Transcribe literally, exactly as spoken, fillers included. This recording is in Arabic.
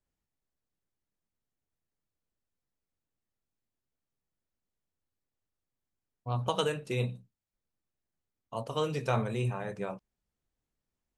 اعتقد انت اعتقد انت تعمليها عادي يعني.